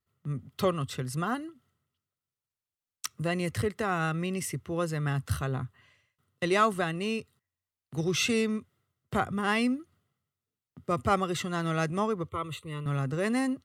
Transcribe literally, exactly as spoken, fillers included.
טונות של זמן, ואני אתחיל את המיני סיפור הזה מההתחלה. אליהו ואני גרושים פעמיים, בפעם הראשונה נולד מורי, בפעם השנייה נולד רנן,